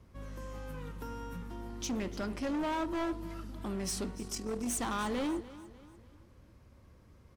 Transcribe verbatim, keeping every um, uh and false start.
Ci metto anche l'uovo, ho messo il pizzico di sale